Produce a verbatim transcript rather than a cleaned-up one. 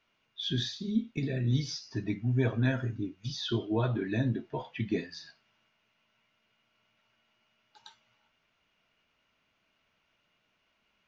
Ceci est la liste des gouverneurs et des vice-rois de l'Inde portugaise.